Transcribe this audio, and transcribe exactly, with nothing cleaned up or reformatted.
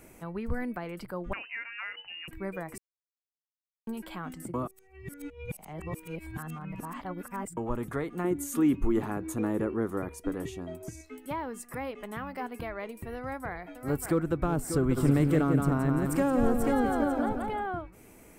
Now we were invited to go with River X. Account is well, what a great night's sleep we had tonight at River Expeditions. Yeah, it was great, but now we gotta get ready for the river. The Let's river. go to the bus so we can make it on time. Let's go, let's go, let's go. Let's go.